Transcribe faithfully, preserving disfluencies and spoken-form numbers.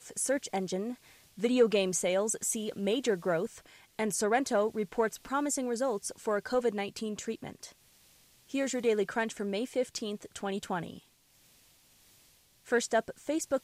search engine. Video game sales see major growth, and Sorrento reports promising results for a COVID nineteen treatment. Here's your Daily Crunch for May fifteenth, twenty twenty. First up, Facebook